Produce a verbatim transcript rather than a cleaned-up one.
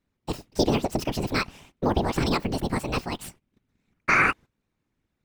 keeping our subscriptions, if not more people are signing up for Disney Plus and Netflix. Uh,